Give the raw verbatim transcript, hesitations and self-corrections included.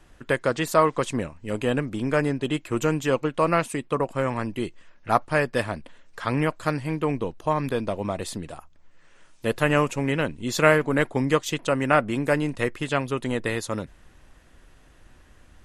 때까지 싸울 것이며 여기에는 민간인들이 교전 지역을 떠날 수 있도록 허용한 뒤 라파에 대한 강력한 행동도 포함된다고 말했습니다. 네타냐후 총리는 이스라엘군의 공격 시점이나 민간인 대피 장소 등에 대해서는